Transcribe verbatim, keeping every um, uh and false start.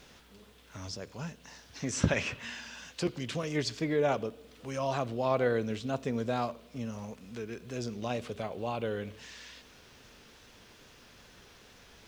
And I was like, what? He's like, it took me twenty years to figure it out, but we all have water, and there's nothing without, you know, that it isn't life without water. And